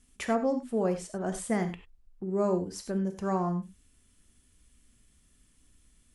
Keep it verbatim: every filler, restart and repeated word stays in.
troubled voice of assent rose from the throng.